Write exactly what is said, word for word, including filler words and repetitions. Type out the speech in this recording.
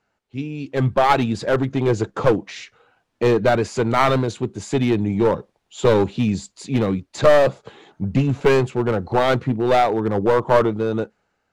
He embodies everything as a coach uh, that is synonymous with the city of New York. So he's, you know, tough defense. We're going to grind people out. We're going to work harder than